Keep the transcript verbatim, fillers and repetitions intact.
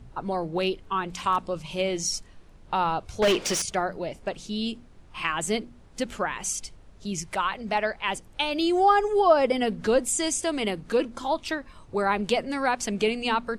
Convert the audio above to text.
more weight on top of his uh, plate to start with. But he hasn't depressed. He's gotten better, as anyone would in a good system, in a good culture, where I'm getting the reps, I'm getting the oppor-